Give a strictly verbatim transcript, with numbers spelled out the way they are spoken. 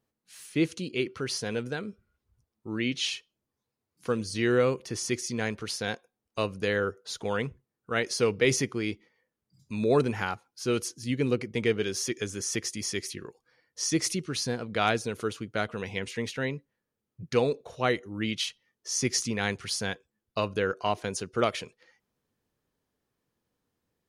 fifty-eight percent of them reach from zero to sixty-nine percent of their scoring, right? So basically more than half. So it's, you can look at, think of it as, as the sixty sixty rule. sixty percent of guys in their first week back from a hamstring strain don't quite reach sixty-nine percent of their offensive production.